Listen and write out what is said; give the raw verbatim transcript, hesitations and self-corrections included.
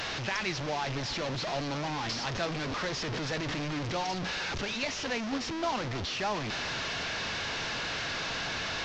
That is why this job's on the line. I don't know, Chris, if there's anything moved on, but yesterday was not a good showing.